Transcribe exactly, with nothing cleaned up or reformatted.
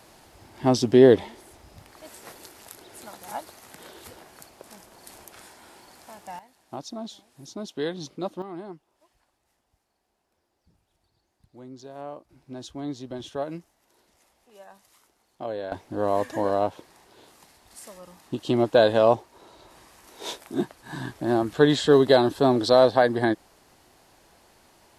How's the beard? It's, it's not bad. Not bad. That's nice. That's a nice beard. There's nothing wrong with him. Wings out. Nice wings. You been strutting? Yeah. Oh yeah, they're all tore off. Just a little. He came up that hill. And I'm pretty sure we got on film because I was hiding behind